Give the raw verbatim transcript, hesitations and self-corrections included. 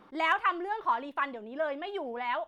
แล้วทำเรื่องขอรีฟันเดี๋ยวนี้เลยไม่อยู่แล้ว